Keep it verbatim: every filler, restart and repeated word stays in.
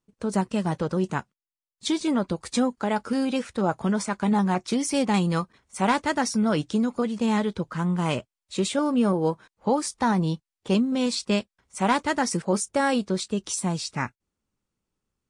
と酒が届いた。種々の特徴からクーレフトはこの魚が中生代のサラタダスの生き残りであると考え、首相名をフォスターに献名してサラタダス・フォスターイとして記載した。